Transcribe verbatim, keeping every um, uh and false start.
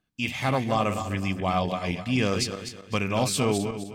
it had a lot of really wild ideas, but it also